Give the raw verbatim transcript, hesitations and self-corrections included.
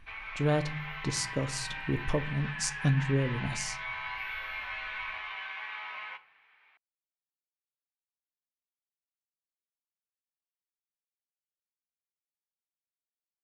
dread, disgust, repugnance, and dreariness.